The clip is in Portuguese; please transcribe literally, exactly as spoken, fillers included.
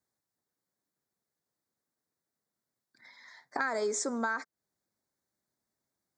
Cara, isso marca